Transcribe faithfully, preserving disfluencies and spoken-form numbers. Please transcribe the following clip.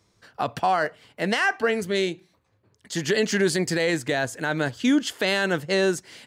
apart. And that brings me to introducing today's guest, and I'm a huge fan of his